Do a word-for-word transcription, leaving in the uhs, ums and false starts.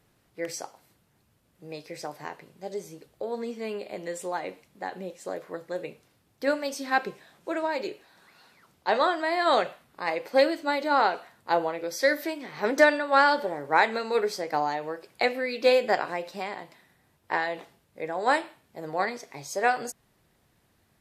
yourself. Make yourself happy. That is the only thing in this life that makes life worth living. Do what makes you happy. What do I do? I'm on my own. I play with my dog. I want to go surfing. I haven't done it in a while, but I ride my motorcycle. I work every day that I can. And you know what? In the mornings, I sit out in the